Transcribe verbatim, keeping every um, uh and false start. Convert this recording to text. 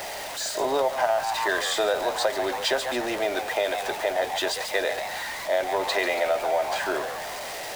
just a little past here, so that it looks like it would just be leaving the pin if the pin had just hit it and rotating another one through.